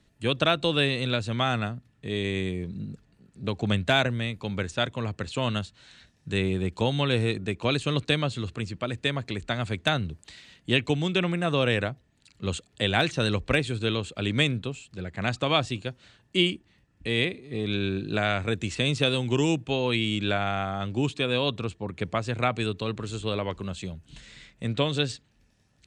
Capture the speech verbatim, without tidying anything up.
Yo trato de en la semana eh, documentarme, conversar con las personas de, de cómo les, de cuáles son los temas, los principales temas que le están afectando. Y el común denominador era los, el alza de los precios de los alimentos, de la canasta básica, y eh, el, la reticencia de un grupo y la angustia de otros porque pase rápido todo el proceso de la vacunación. Entonces,